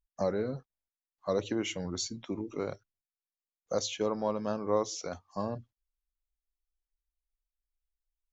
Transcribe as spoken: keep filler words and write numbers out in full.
آره؟ حالا که به شما رسید دروغه. پس چرا مال من راسته هان؟